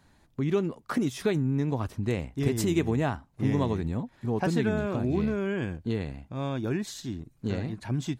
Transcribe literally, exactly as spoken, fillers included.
뭐 이런 큰 이슈가 있는 것 같은데 예, 대체 이게 뭐냐 궁금하거든요. 예. 이거 어떤 사실은 얘기입니까? 오늘 예. 어, 열 시 예. 잠시